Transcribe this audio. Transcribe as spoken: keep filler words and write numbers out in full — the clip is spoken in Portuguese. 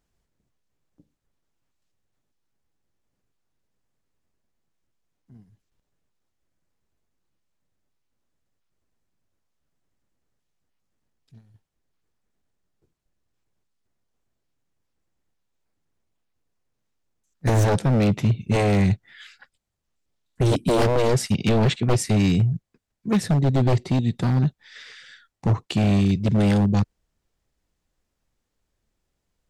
Hum. É. Exatamente. É, e, e amanhã, assim, eu acho que vai ser, vai ser um dia divertido e tal, né? Porque de manhã o ba-